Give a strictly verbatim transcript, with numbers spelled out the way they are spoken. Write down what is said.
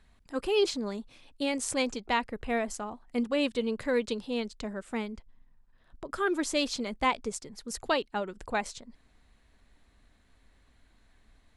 Occasionally, Anne slanted back her parasol and waved an encouraging hand to her friend. But conversation at that distance was quite out of the question.